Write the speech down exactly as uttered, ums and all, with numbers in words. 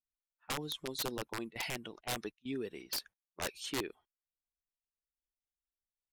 How is Mozilla going to handle ambiguities like Q?